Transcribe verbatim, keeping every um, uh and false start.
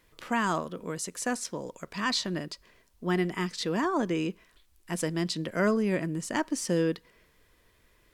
proud or successful or passionate, when in actuality, as I mentioned earlier in this episode,